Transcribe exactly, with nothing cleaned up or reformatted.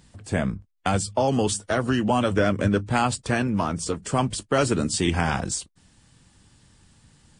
Tim, as almost every one of them in the past ten months of Trump's presidency has.